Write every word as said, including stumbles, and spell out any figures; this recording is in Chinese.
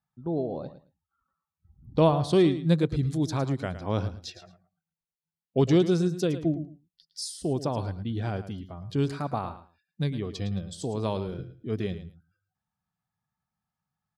弱哎、欸，对啊，所以那个贫富差距感才会很强。我觉得这是这一部塑造很厉害的地方，就是他把那个有钱人塑造的有点